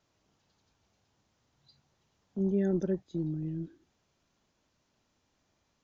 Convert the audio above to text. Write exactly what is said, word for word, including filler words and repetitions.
необратимые